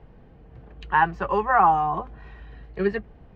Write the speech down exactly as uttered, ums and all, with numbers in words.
Um, so overall, it was a